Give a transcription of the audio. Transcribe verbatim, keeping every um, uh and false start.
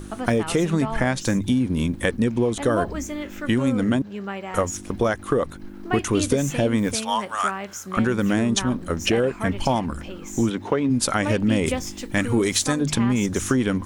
I occasionally passed an evening at Niblo's and garden, viewing the men of the Black Crook, which was then having its long run under the management of Jarrett and Palmer, whose acquaintance I had made, and who extended to me the freedom